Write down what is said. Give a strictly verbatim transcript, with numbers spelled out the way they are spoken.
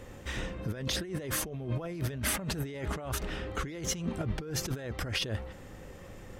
Eventually, they form a wave in front of the aircraft, creating a burst of air pressure.